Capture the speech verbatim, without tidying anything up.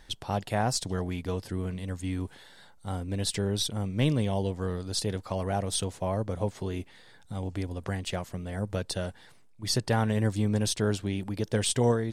podcast where we go through and interview uh, ministers, um, mainly all over the state of Colorado so far, but hopefully uh, we'll be able to branch out from there. But uh, we sit down and interview ministers. We we get their stories.